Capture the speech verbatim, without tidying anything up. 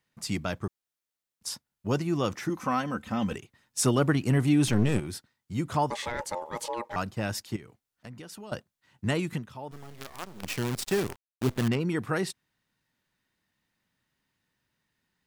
To you by whether you love true crime or comedy, celebrity interviews or news, you call the shots on What's In Your Podcast queue. And guess what? Now you can call them on your auto insurance too with the Name Your Price.